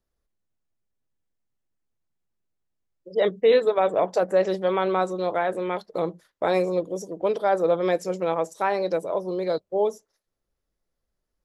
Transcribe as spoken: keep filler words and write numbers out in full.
Ich empfehle sowas auch tatsächlich, wenn man mal so eine Reise macht, ähm, vor allen Dingen so eine größere Rundreise oder wenn man jetzt zum Beispiel nach Australien geht, das ist auch so mega groß.